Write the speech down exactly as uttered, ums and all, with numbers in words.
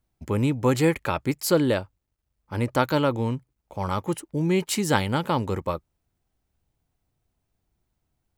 Company budget कापीत चल्ल्या आनी ताका लागून कोणाकूच उमेदशी जायना काम करपाक.